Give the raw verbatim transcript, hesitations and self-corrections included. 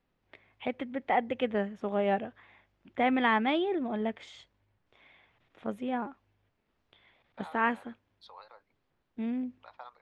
حتة بنت قد كده صغيرة بتعمل عمايل مقولكش، فظيعة. بس لا لا عسل. صغيرة دي. امم. لا فعلا